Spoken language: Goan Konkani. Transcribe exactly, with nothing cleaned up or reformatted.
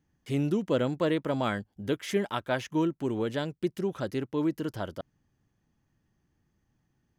हिंदू परंपरेप्रमाण दक्षिण आकाशगोल पुर्वजांक पितृ खातीर पवित्र थारता.